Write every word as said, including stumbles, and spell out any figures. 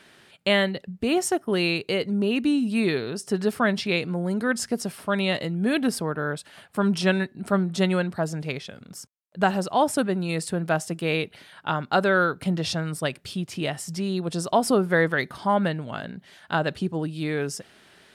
And basically, it may be used to differentiate malingered schizophrenia and mood disorders from gen- from genuine presentations. That has also been used to investigate um, other conditions like P T S D, which is also a very, very common one uh, that people use.